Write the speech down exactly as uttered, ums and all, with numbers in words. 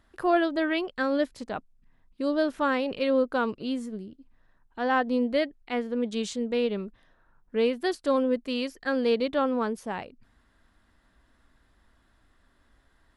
Take hold of the ring and lift it up. You will find it will come easily. Aladdin did as the magician bade him, raised the stone with ease and laid it on one side.